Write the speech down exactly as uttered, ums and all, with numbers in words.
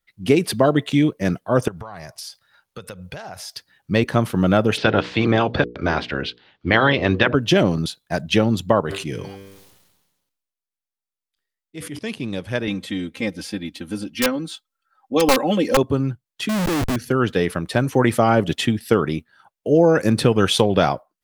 Gates Barbecue, and Arthur Bryant's. But the best may come from another set of female pit masters, Mary and Deborah Jones at Jones Barbecue. If you're thinking of heading to Kansas City to visit Jones, well, they're only open Tuesday through Thursday from ten forty-five to two thirty or until they're sold out.